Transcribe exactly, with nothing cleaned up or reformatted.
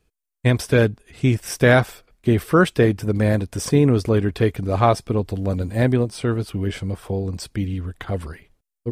Hampstead Heath staff gave first aid to the man at the scene and was later taken to the hospital to London Ambulance Service. We wish him a full and speedy recovery. The